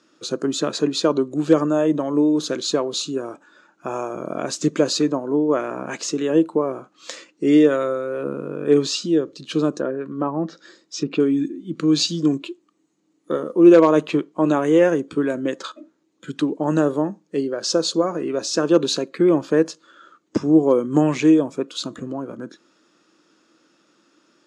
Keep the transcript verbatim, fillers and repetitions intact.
Ça, peut lui servir, ça lui sert de gouvernail dans l'eau, ça lui sert aussi à, à, à se déplacer dans l'eau, à accélérer, quoi. Et, euh, et aussi, euh, petite chose intér- marrante, c'est qu'il il peut aussi, donc, euh, au lieu d'avoir la queue en arrière, il peut la mettre plutôt en avant, et il va s'asseoir, et il va se servir de sa queue, en fait, pour manger, en fait, tout simplement. Il va mettre